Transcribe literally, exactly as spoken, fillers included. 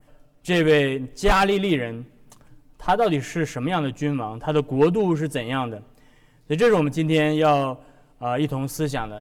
这位加利利人，他到底是什么样的君王？他的国度是怎样的？所以这是我们今天要啊、呃、一同思想的。